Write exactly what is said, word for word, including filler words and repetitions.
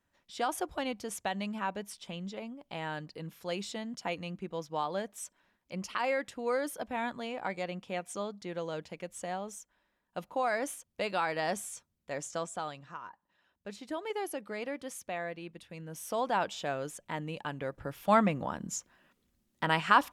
She also pointed to spending habits changing and inflation tightening people's wallets. Entire tours, apparently, are getting canceled due to low ticket sales. Of course, big artists, they're still selling hot. But she told me there's a greater disparity between the sold-out shows and the underperforming ones. And I have